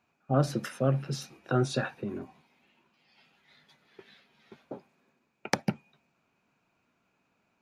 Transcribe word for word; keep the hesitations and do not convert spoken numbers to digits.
Ɣas ḍfer tanṣiḥt-inu.